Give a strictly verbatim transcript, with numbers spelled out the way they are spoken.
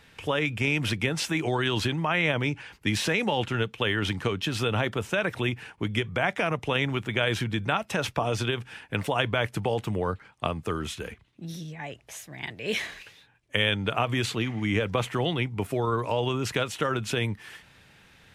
play games against the Orioles in Miami, these same alternate players and coaches then hypothetically would get back on a plane with the guys who did not test positive and fly back to Baltimore on Thursday. Yikes, Randy. And obviously we had Buster Olney before all of this got started saying,